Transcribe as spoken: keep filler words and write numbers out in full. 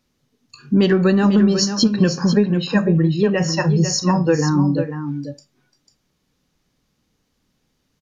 Mais le bonheur Mais domestique le bonheur ne pouvait lui faire oublier l'asservissement de l'Inde.